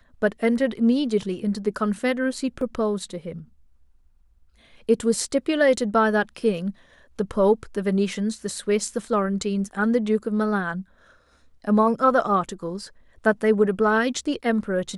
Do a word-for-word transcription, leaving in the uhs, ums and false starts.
but entered immediately into the confederacy proposed to him. It was stipulated by that king, the Pope, the Venetians, the Swiss, the Florentines, and the Duke of Milan, among other articles, that they would oblige the emperor to